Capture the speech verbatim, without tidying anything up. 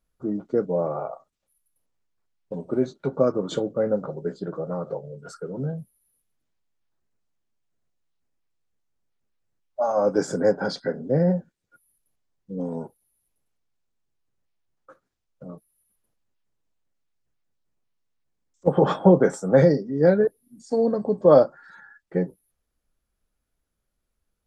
くいけば、このクレジットカードの紹介なんかもできるかなと思うんですけどね。ああですね、確かにね。うん。そうですね。やれそうなことは結